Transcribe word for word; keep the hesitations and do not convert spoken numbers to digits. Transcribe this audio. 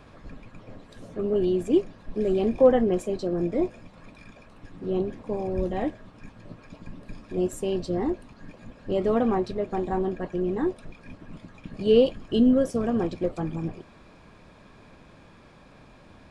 ரொம்ப ஈஸி. இந்த என்கோடட் மெசேஜை வந்து என்கோடட் மெசேஜை எதோட மல்டிப்ளை பண்ணுறாங்கன்னு பார்த்தீங்கன்னா ஏ இன்வர்ஸோட மல்டிப்ளை பண்ணுறாங்க.